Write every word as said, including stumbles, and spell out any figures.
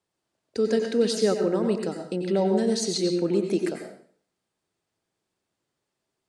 Tota actuació econòmica inclou una decisió política.